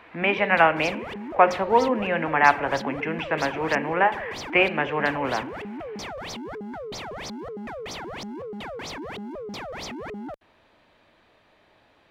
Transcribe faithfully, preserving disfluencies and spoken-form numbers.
Més generalment, qualsevol unió numerable de conjunts de mesura nul·la té mesura nul·la.